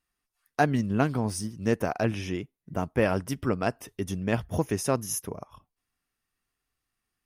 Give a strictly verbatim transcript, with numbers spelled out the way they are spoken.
Amine Linganzi naît à Alger, d'un père diplomate et d'une mère professeure d'histoire.